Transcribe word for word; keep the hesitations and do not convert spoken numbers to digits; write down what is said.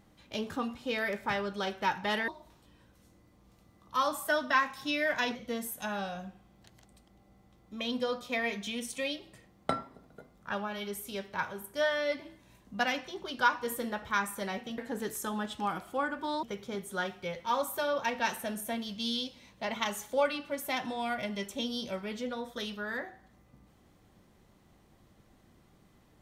and compare if I would like that better. Also back here, I did this uh, mango carrot juice drink. I wanted to see if that was good. But I think we got this in the past, and I think because it's so much more affordable, the kids liked it. Also, I got some Sunny D that has forty percent more in the tangy original flavor.